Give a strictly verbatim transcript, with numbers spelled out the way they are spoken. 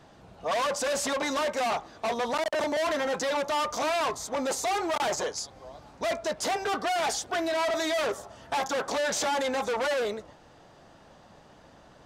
Oh, it says he'll be like a, a light of the morning on a day without clouds, when the sun rises, like the tender grass springing out of the earth after a clear shining of the rain.